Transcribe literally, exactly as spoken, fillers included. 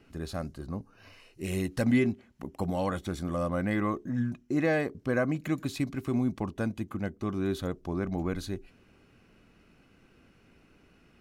interesantes, ¿no? Eh, también, como ahora estoy haciendo La Dama de Negro, era, para mí creo que siempre fue muy importante que un actor debe saber poder moverse